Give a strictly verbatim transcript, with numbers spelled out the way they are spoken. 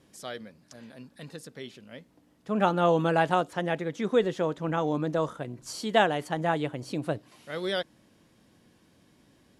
excitement and anticipation, right? 通常呢，我们来到参加这个聚会的时候，通常我们都很期待来参加，也很兴奋。Right, we are